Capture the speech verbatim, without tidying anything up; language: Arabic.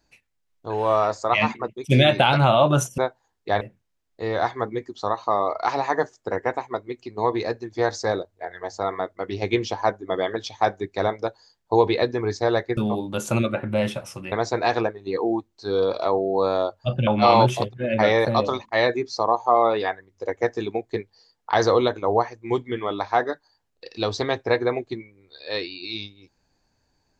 هو الصراحة أحمد يعني سمعت مكي عنها اه بس. ده يعني، آه، أحمد مكي بصراحة أحلى حاجة في تراكات أحمد مكي إن هو بيقدم فيها رسالة. يعني مثلا ما ما بيهاجمش حد، ما بيعملش حد الكلام ده. هو بيقدم رسالة كده. بس انا ما بحبهاش اقصد يعني، يعني. مثلا أغلى من الياقوت، آه، أو اه قطر لو ما آه، عملش قطر يبقى الحياة. قطر كفايه. الحياة دي بصراحة يعني من التراكات اللي ممكن، عايز أقول لك لو واحد مدمن ولا حاجة، لو سمع التراك ده ممكن آه،